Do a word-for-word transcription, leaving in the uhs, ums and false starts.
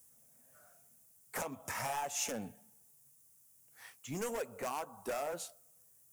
Compassion. Do you know what God does?